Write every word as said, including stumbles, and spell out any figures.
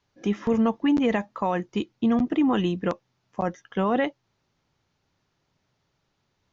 furono quindi raccolti in un primo libro, "Folklore?